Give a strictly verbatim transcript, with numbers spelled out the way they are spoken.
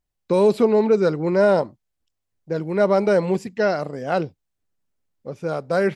Todos son nombres de alguna, de alguna banda de música real. O sea, Dire